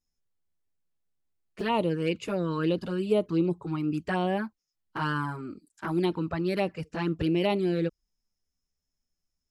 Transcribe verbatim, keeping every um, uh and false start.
Claro, de hecho, el otro día tuvimos como invitada a, a una compañera que está en primer año de